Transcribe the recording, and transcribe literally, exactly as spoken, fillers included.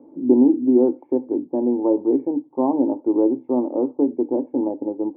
beneath the Earth shifted, sending vibrations strong enough to register on earthquake detection mechanisms